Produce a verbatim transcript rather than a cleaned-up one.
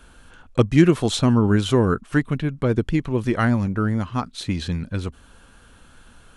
a beautiful summer resort frequented by the people of the island during the hot season as a